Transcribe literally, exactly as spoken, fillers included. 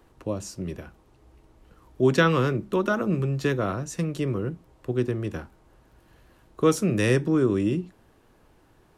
보았습니다. 오 장은 또 다른 문제가 생김을 보게 됩니다. 그것은 내부의